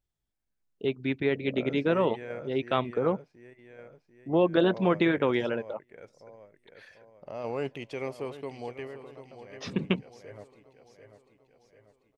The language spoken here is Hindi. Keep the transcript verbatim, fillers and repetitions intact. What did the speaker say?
एक बीपीएड की डिग्री बस करो, यही है, बस यही यही काम है, करो। बस यही है, बस यही वो है। गलत और मोटिवेट हो क्या गया सर, लड़का। और क्या सर। और क्या सर। हाँ, वही टीचरों से उसको मोटिवेट होना था, मैं नहीं किया, सेहत।